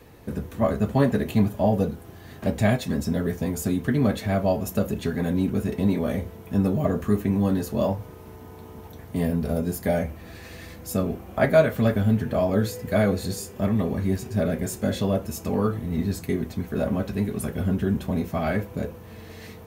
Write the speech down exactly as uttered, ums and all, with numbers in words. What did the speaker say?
At the, the point that it came with all the attachments and everything, so you pretty much have all the stuff that you're going to need with it anyway, and the waterproofing one as well, and uh, this guy. So I got it for like a hundred dollars. The guy was just, I don't know what, he had like a special at the store, and he just gave it to me for that much. I think it was like a hundred twenty-five, but